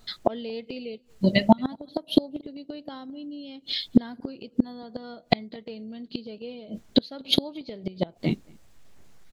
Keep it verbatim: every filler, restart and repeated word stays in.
और लेट ही लेट सोते हैं। वहाँ तो सब सो भी क्योंकि कोई काम ही नहीं है, ना कोई इतना ज़्यादा एंटरटेनमेंट की जगह है, तो सब सो भी जल्दी जाते हैं।